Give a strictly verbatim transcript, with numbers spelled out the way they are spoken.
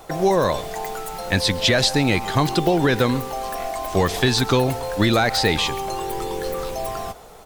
world and suggesting a comfortable rhythm for physical relaxation.